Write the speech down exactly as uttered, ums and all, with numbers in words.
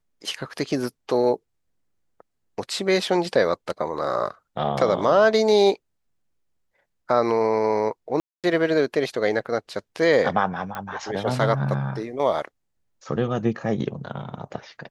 比較的ずっと、モチベーション自体はあったかもな。ただ、あ周りに、あのー同じレベルで打てる人がいなくなっちゃっあ。あ、て、まあまあまあまあ、モチそれはベーション下がったってな。いうのはある。それはでかいよな。確かに。